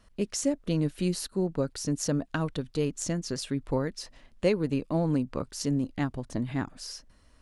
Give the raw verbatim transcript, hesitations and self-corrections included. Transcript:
Excepting a few school books and some out-of-date census reports, they were the only books in the Appleton house.